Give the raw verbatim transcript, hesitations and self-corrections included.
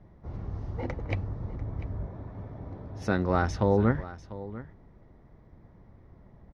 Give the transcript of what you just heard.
Sunglass holder. Sunglass holder.